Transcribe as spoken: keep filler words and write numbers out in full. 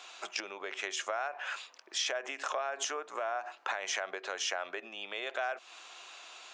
جنوب کشور شدید خواهد شد و پنجشنبه تا شنبه نیمه غرب